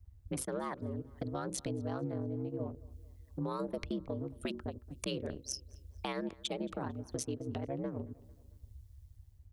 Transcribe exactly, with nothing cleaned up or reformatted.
Mister Lavin had once been well known in New York among the people who frequent theaters, and Jenny Bryce was even better known.